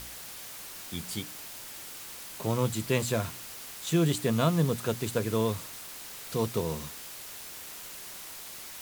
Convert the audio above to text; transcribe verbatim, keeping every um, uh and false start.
いち、この自転車修理して何年も使ってきたけどとうとう